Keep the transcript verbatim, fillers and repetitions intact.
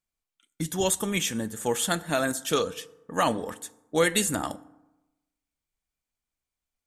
It was commissioned for Saint Helen's Church, Ranworth, where it is now.